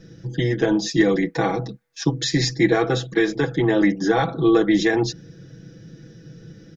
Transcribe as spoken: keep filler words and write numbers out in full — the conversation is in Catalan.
confidencialitat subsistirà després de finalitzar la vigència.